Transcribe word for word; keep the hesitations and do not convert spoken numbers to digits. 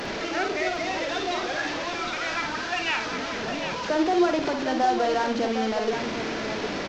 ಕಂದಲ್ವಾಡಿ ಪಟ್ಟಣದ ಬೈರಾಮ್ ಜಮೀನಿನಲ್ಲಿ